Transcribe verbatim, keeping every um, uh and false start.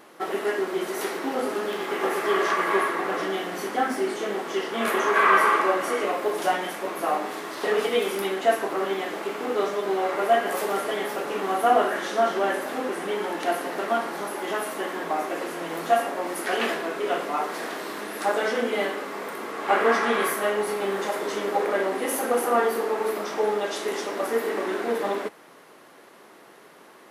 Наприклад, десятого затруднителей процедуры доступа к инженерным сетям в связи с чем учреждению пришлось вносить главной сети в обход здания спортзала. При выделении земельного участка управления архитектуры должно было указать, на каком расстоянии от спортивного зала разрешена жилая застройка земельного участка. Информация должна содержаться в строительном паспорте земельного участка по улице Калинина, квартира два. Отражение ограждения своего земельного участка учеников провел без согласования с руководством школы номер четыре, что впоследствии повлекло установку